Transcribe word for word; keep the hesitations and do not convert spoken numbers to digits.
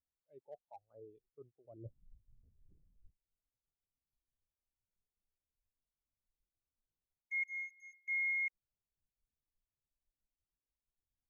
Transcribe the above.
ไอ้ก๊กของไอ้ตุนกวนเลย